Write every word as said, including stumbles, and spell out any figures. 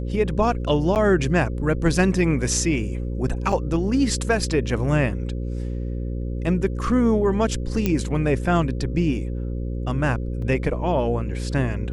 He had bought a large map representing the sea, without the least vestige of land. And the crew were much pleased when they found it to be a map they could all understand.